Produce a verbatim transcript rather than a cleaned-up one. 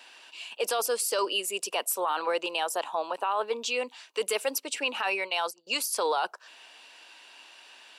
It's also so easy to get salon-worthy nails at home with Olive and June. The difference between how your nails used to look